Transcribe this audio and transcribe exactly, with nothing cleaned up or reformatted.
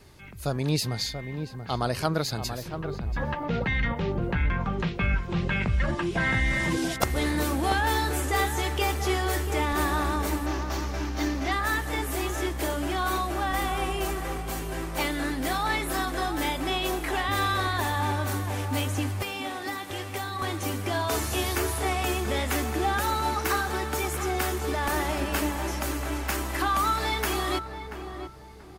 Feminismes. Feminismes. Amb Alejandra Sánchez. Amb Alejandra Sánchez.